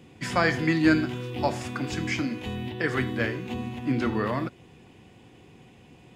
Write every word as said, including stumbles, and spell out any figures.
five million of consumption every day in the world.